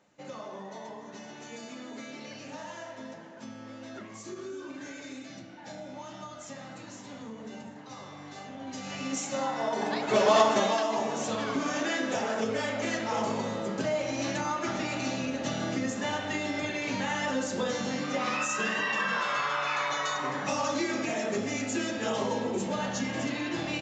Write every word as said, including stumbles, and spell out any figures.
Go, if you really had to me, one more time just do it. Oh, come on, come on, so good and down the wreck it on. Play it on repeat, cause nothing really matters when we're dancing. All you ever need to know is what you do to me.